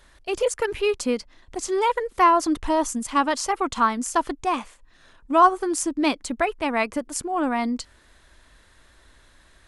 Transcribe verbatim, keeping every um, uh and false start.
It is computed that eleven thousand persons have at several times suffered death, rather than submit to break their eggs at the smaller end.